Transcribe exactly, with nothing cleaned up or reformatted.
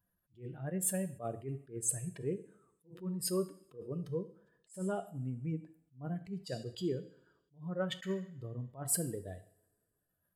ᱜᱮᱞ ᱟᱨᱮ ᱥᱟᱭ ᱵᱟᱨᱜᱮᱞ ᱯᱮ ᱥᱟᱹᱦᱤᱛ ᱨᱮ ᱩᱯᱚᱱᱤᱥᱚᱫᱽ ᱯᱨᱚᱵᱚᱱᱫᱷᱚ ᱥᱟᱞᱟᱜ ᱩᱱᱤ ᱢᱤᱫ ᱢᱟᱨᱟᱴᱷᱤ ᱪᱟᱸᱫᱳᱠᱤᱭᱟᱹ ᱢᱚᱦᱟᱨᱟᱥᱴᱨᱚ ᱫᱷᱚᱨᱚᱢ ᱯᱟᱨᱥᱟᱞ ᱞᱮᱫᱟᱭ᱾